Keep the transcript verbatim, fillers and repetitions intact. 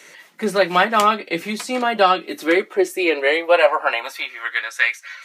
Because, like, my dog, if you see my dog, it's very prissy and very whatever. Her name is Fifi, for goodness sakes.